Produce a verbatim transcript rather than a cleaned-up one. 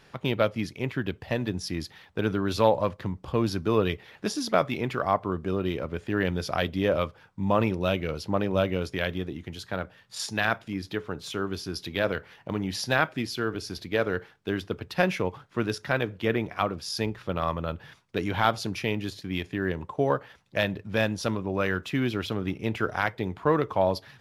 talking about these interdependencies that are the result of composability. This is about the interoperability of Ethereum, this idea of money Legos. Money Legos, the idea that you can just kind of snap these different services together. And when you snap these services together, there's the potential for this kind of getting out of sync phenomenon, that you have some changes to the Ethereum core, and then some of the layer twos or some of the interacting protocols